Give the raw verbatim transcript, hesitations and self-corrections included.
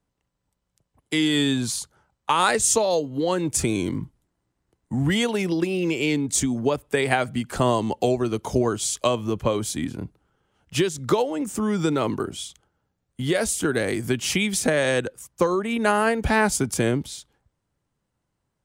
is I saw one team really lean into what they have become over the course of the postseason. Just going through the numbers, yesterday the Chiefs had thirty-nine pass attempts